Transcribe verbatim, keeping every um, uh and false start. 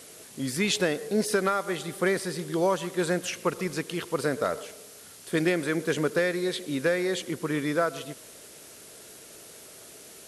Existem insanáveis diferenças ideológicas entre os partidos aqui representados. Defendemos em muitas matérias, ideias e prioridades diferentes.